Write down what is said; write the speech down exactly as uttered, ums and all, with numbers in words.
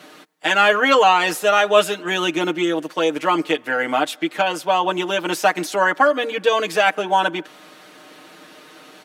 And I realized that I wasn't really going to be able to play the drum kit very much because, well, when you live in a second-story apartment, you don't exactly want to be